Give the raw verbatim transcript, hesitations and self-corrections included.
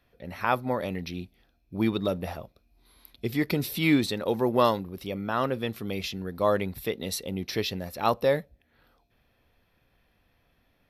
and have more energy, we would love to help. If you're confused and overwhelmed with the amount of information regarding fitness and nutrition that's out there,